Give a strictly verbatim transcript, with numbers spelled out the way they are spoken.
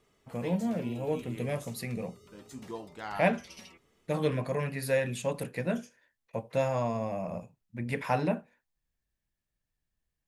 مكرونة اللي هو تلتمية وخمسين جرام. حلو. تاخد المكرونة دي زي الشاطر كده، تحطها، بتجيب حلة